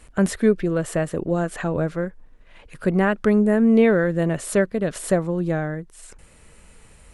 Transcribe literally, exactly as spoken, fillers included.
Unscrupulous as it was, however, it could not bring them nearer than a circuit of several yards.